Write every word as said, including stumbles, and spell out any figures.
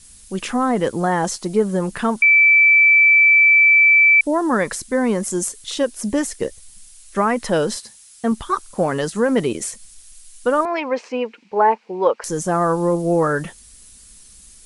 We tried at last to give them comfort. Former experiences ship's biscuit, dry toast, and popcorn as remedies, but only received black looks as our reward.